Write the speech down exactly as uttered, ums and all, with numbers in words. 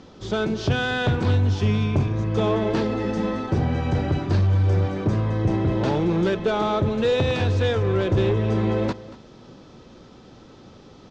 Sunshine when she's gone, only darkness every day.